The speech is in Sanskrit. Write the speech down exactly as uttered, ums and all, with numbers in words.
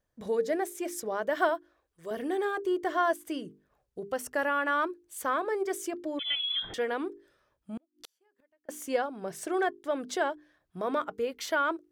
भोजनस्य स्वादः वर्णनातीतः अस्ति, उपस्कराणां सामञ्जस्यपूर्णं मिश्रणं, मुख्यघटकस्य मसृणत्वं च मम अपेक्षाम्